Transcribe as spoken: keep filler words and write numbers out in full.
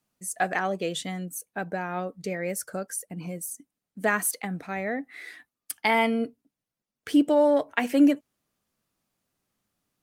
of allegations about Darius Cooks and his vast empire. And people, I think,